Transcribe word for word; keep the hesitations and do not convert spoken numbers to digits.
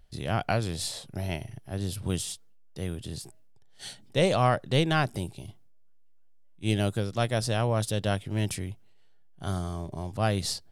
Yeah, I, I just, man, I just wish they would just, they are, they not thinking, you know, because like I said, I watched that documentary um, on Vice,